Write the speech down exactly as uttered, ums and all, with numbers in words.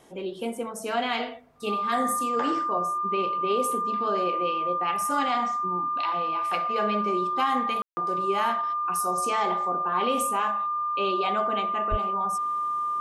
inteligencia emocional, quienes han sido hijos de, de ese tipo de, de, de personas eh, afectivamente distantes, autoridad asociada a la fortaleza eh, y a no conectar con las emociones.